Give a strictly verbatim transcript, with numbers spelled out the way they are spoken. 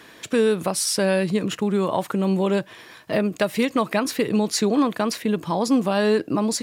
Spiel, was äh, hier im Studio aufgenommen wurde, ähm, da fehlt noch ganz viel Emotion und ganz viele Pausen, weil man muss sich